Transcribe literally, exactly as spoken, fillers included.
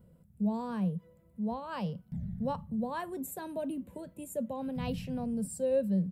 Why? Why? What? Why would somebody put this abomination on the servers?